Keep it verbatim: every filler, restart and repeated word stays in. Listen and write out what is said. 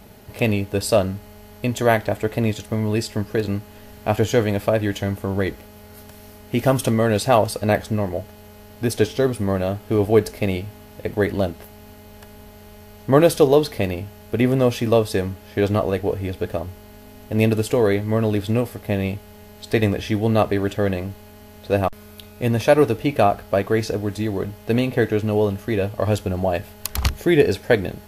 Kenny, the son, interact after Kenny's just been released from prison after serving a five-year term for rape. He comes to Myrna's house and acts normal. This disturbs Myrna, who avoids Kenny at great length. Myrna still loves Kenny, but even though she loves him, she does not like what he has become. In the end of the story, Myrna leaves a note for Kenny, stating that she will not be returning to the house. In The Shadow of the Peacock by Grace Edwards Yearwood, the main characters Noel and Frida are husband and wife. Frida is pregnant,